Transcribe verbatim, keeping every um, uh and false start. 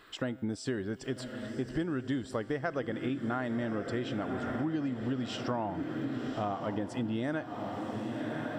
strength in this series. It's it's it's been reduced. Like they had like an eight nine man rotation that was really really strong uh, against Indiana.